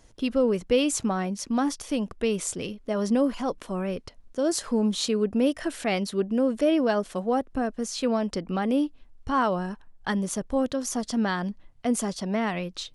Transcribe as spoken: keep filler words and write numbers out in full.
People with base minds must think basely. There was no help for it. Those whom she would make her friends would know very well for what purpose she wanted money, power, and the support of such a man and such a marriage.